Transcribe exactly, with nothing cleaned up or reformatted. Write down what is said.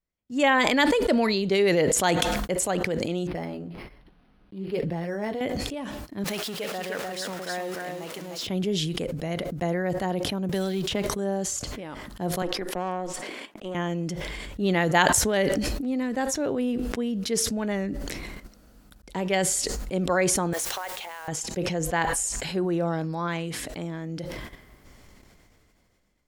Yeah, and I think the more you do it, it's like it's like with anything. You get better at it. Yeah, I think you get better at personal growth and making those changes. You get better better at that accountability checklist yeah. of like your flaws, and you know that's what you know that's what we we just want to, I guess, embrace on this podcast, because that's who we are in life. And